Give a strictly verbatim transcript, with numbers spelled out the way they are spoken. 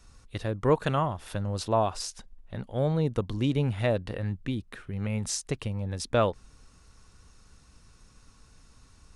It had broken off and was lost, and only the bleeding head and beak remained sticking in his belt.